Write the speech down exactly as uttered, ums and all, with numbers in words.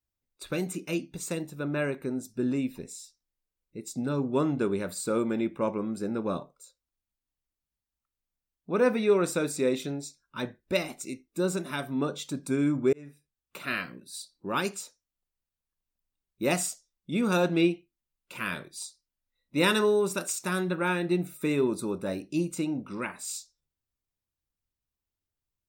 twenty-eight percent of Americans believe this. It's no wonder we have so many problems in the world. Whatever your associations, I bet it doesn't have much to do with cows, right? Yes, you heard me, cows. The animals that stand around in fields all day eating grass.